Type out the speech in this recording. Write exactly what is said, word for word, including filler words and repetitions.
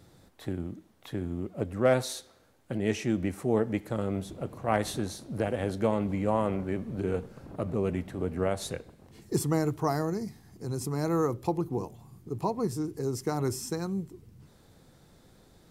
to, to address an issue before it becomes a crisis that has gone beyond the, the ability to address it. It's a matter of priority, and it's a matter of public will. The public has got to send